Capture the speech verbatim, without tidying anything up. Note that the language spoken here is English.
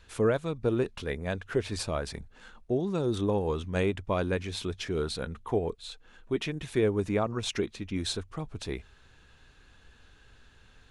forever belittling and criticizing all those laws made by legislatures and courts which interfere with the unrestricted use of property.